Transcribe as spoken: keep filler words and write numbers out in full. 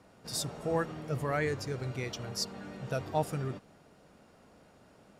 to support a variety of engagements that often